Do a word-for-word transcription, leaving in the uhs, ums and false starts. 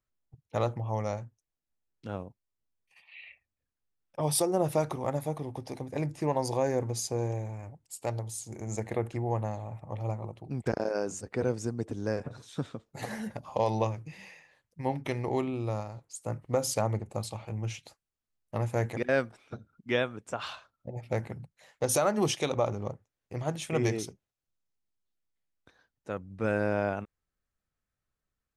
ثلاث محاولات. اه. هو السؤال ده انا فاكره، انا فاكره كنت كان بيتقال كتير وانا صغير، بس آه، استنى بس الذاكره تجيبه وانا اقولها لك على طول. انت الذاكرة في ذمة الله. اه والله. ممكن نقول آه، استنى بس يا عم، جبتها صح، المشط. انا فاكر. جامد. جامد صح. انا فاكر. بس انا عندي مشكله بقى دلوقتي، إن محدش فينا ايه؟ بيكسب. طب آه،